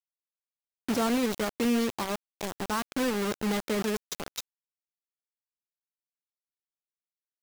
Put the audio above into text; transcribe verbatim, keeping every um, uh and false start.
Johnny is dropping me off at Back River Methodist Church.